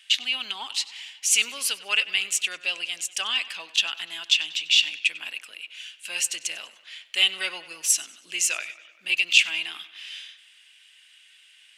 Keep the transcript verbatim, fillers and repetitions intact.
Or not, symbols of what it means to rebel against diet culture are now changing shape dramatically. First Adele, then Rebel Wilson, Lizzo, Meghan Trainor.